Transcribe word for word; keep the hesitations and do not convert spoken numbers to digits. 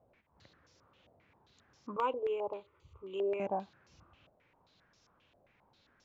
валера лера